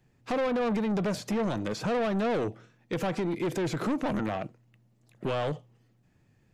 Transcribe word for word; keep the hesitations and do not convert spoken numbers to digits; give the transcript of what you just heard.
How do I know I'm getting the best deal on this? How do I know if I can if there's a coupon or not? Well,